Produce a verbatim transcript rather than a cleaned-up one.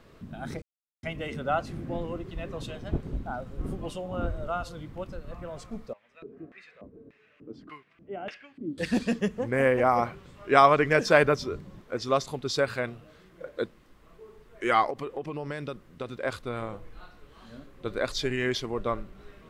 Ja, geen, geen degradatievoetbal hoorde ik je net al zeggen. Nou, Voetbal Zone, razende reporter, heb je al een scoop dan? Wat is het dan? Een scoop. Ja, een scoopie. Nee, ja. Ja, wat ik net zei, dat is, het is lastig om te zeggen. En het, ja, op, op het moment dat, dat, het echt, uh, dat het echt serieuzer wordt, dan,